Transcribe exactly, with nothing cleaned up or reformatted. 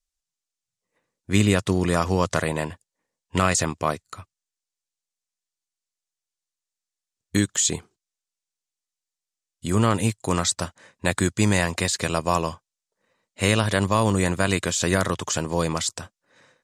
Vilja Tuulia Huotarinen, Naisen paikka. Yksi. Junan ikkunasta näkyy pimeän keskellä valo. Heilahdan vaunujen välikössä jarrutuksen voimasta.